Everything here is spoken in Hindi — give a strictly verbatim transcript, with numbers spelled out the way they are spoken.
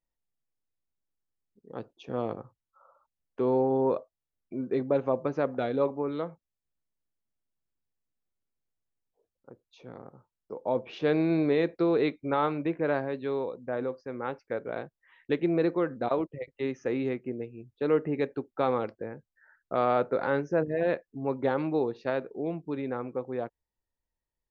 अच्छा, तो एक बार वापस से आप डायलॉग बोलना। अच्छा, तो ऑप्शन में तो एक नाम दिख रहा है जो डायलॉग से मैच कर रहा है, लेकिन मेरे को डाउट है कि सही है कि नहीं। चलो ठीक है, तुक्का मारते हैं। आ, तो आंसर है मोगैम्बो, शायद ओमपुरी नाम का कोई।